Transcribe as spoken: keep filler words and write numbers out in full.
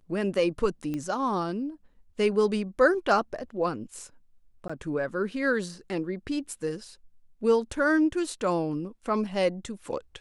When they put these on, they will be burnt up at once. But whoever hears and repeats this will turn to stone from head to foot.